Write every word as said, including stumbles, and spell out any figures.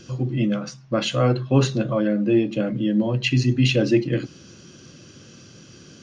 خوب این است و شاید حسن آینده جمعی ما چیزی بیش از یک اقدام